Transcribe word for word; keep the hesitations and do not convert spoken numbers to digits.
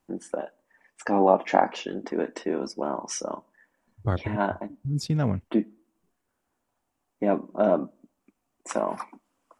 It's that it's got a lot of traction to it too as well. So Barbie. yeah, I I haven't seen that one. do. Yeah. Um, so